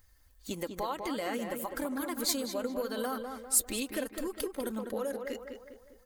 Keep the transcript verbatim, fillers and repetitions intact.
இந்த பாட்டுல இந்த வக்கரமான விஷயம் வரும்போதெல்லாம் ஸ்பீக்கரை தூக்கி போடணும் போல இருக்கு.